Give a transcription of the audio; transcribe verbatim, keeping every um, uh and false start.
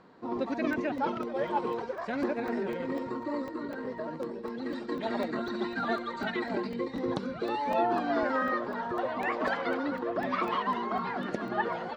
또 그쪽에 맞죠? 저는 그대로